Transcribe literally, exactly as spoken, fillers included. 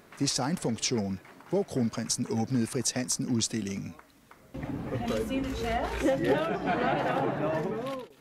designfunktion, hvor kronprinsen åbnede Fritz Hansen-udstillingen.